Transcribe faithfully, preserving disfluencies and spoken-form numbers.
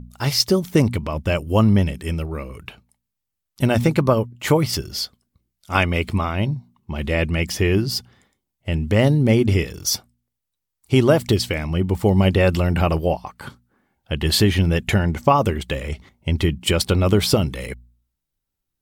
I still think about that one minute in the road. And I think about choices. I make mine, my dad makes his, and Ben made his. He left his family before my dad learned how to walk, a decision that turned Father's Day into just another Sunday.